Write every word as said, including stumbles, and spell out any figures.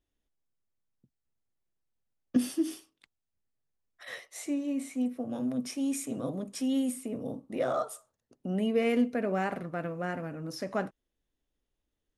Sí, sí, fumo muchísimo, muchísimo. Dios, un nivel, pero bárbaro, bárbaro. No sé cuánto.